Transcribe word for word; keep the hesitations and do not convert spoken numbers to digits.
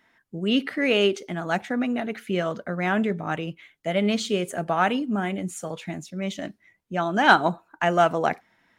We create an electromagnetic field around your body that initiates a body, mind, and soul transformation. Y'all know I love electricity.